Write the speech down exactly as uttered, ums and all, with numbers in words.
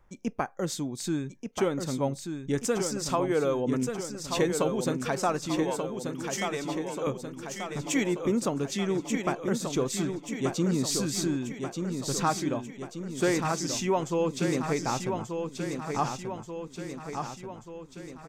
一百二十五次救援成功，也正式超越了我们前守护神凯撒的纪录。前守护神凯撒的纪录，距离丙总的纪录一百二十九次，也仅仅四次的差距了。所以他是希望说今年可以达成。好，希望说今年可以达成。